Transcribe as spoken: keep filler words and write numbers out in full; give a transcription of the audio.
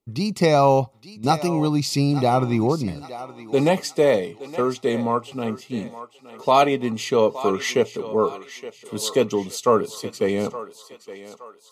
Detail, Detail nothing really seemed nothing out of the ordinary. The next day, Thursday, March nineteenth, Claudia didn't show up for her shift at work, which was scheduled to start at six a.m.